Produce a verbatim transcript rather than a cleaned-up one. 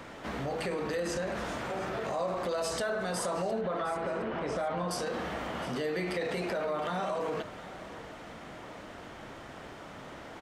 मुख्य उद्देश्य है और क्लस्टर में समूह बनाकर किसानों से जैविक खेती करवाना और